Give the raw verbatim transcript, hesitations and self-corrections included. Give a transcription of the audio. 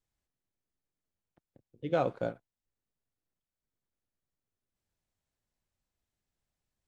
Legal, cara.